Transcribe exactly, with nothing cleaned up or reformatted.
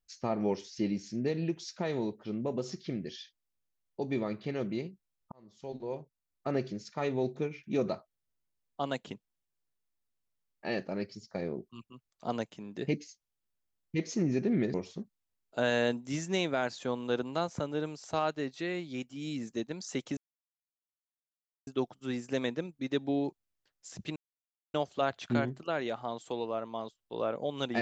Star Wars serisinde Luke Skywalker'ın babası kimdir? Obi-Wan Kenobi, Han Solo, Anakin Skywalker, Yoda. Anakin. Evet, Anakin Skywalker. Hı hı. Anakin'di. Hepsi, hepsini izledin mi sorsun? Ee, Disney versiyonlarından sanırım sadece yediyi izledim. sekiz dokuzu izlemedim. Bir de bu spin-off'lar çıkarttılar ya, Han Solo'lar, Man Solo'lar. Onları